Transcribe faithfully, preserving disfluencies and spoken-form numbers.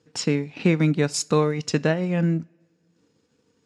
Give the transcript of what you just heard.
to hearing your story today and